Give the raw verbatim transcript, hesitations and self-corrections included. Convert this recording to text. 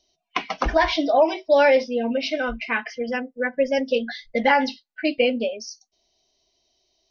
The collection's only flaw is the omission of tracks representing the band's pre-fame days.